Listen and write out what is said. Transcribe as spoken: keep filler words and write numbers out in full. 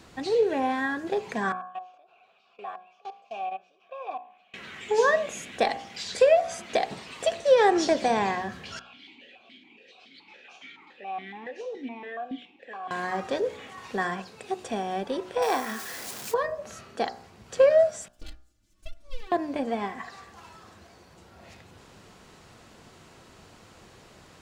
running round the garden like a teddy bear. One step, two steps, Tiki on the bear. Running round the garden like a teddy bear. One step, two steps, Tiki on the bear.